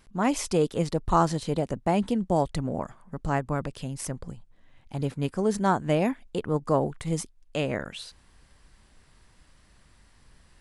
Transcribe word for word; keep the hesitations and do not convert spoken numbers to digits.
"My stake is deposited at the bank in Baltimore," replied Barbicane simply, "and if Nicholl is not there, it will go to his heirs."